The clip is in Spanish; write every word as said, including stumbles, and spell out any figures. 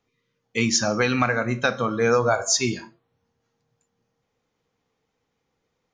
e Isabel Margarita Toledo García.